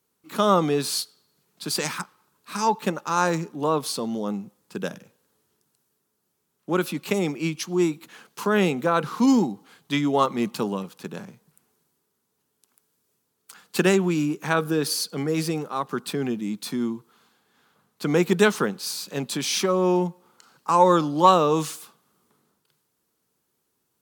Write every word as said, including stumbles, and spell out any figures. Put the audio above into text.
come is to say, how, how can I love someone today? What if you came each week praying, God, who do you want me to love today? Today we have this amazing opportunity to, to make a difference and to show our love